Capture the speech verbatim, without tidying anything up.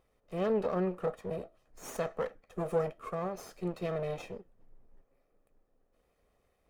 and uncooked meat separate to avoid cross-contamination.